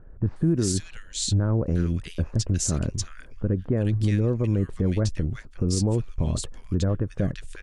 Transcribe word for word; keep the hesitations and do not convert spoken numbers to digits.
The suitors, the suitors now aimed a second, a second time, time, but again, but again Minerva made their weapons, for the most part, without effect,